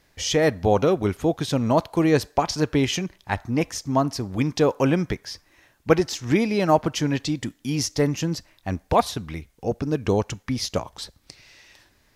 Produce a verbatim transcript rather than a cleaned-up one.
Shared border will focus on North Korea's participation at next month's Winter Olympics, but it's really an opportunity to ease tensions and possibly open the door to peace talks.